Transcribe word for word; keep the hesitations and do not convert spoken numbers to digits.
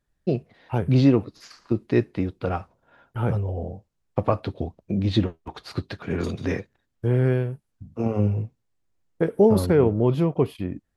にはい。議事録作ってって言ったら、はい。あの、パパッとこう、議事録作ってくれるんで、えー、うん、え、音声をあの、文字起こし